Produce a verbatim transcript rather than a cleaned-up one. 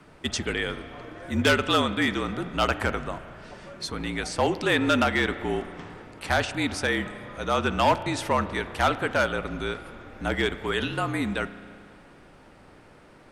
பேச்சு கிடையாது. இந்த இடத்துல வந்து இது வந்து நடக்கிறது தான். ஸோ நீங்கள் சவுத்தில் என்ன நகை இருக்கோ, காஷ்மீர் சைடு, அதாவது நார்த் ஈஸ்ட் ஃப்ரான்டியர், கால்கட்டாவிலேருந்து நகை இருக்கோ, எல்லாமே இந்த